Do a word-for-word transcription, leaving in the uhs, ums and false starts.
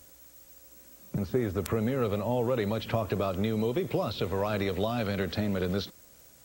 And sees the premiere of an already much talked about new movie, plus a variety of live entertainment in this